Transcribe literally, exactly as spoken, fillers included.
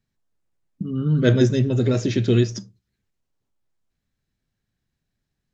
Mhm, weil man ist nicht mehr der klassische Tourist.